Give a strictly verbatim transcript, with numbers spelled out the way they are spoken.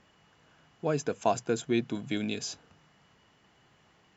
What IS The fastest Way to Vilnius